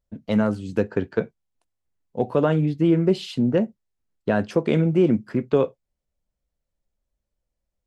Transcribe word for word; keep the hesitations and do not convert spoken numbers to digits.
en az yüzde kırkı. O kalan yüzde yirmi beş içinde yani çok emin değilim. Kripto